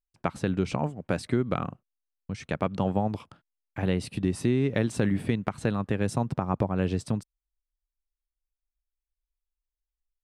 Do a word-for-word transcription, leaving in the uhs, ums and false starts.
parcelle de chanvre parce que ben, moi, je suis capable d'en vendre à la S Q D C. Elle, ça lui fait une parcelle intéressante par rapport à la gestion de